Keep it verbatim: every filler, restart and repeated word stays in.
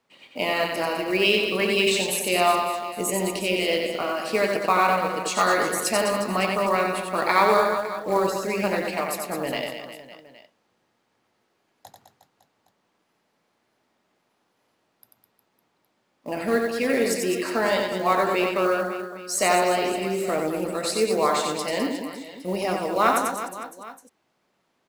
And uh, the radiation scale is indicated uh, here at the bottom of the chart. It's ten micrograms per hour or three hundred counts per minute. Now here is the current water vapor satellite view from the University of Washington. And we have lots of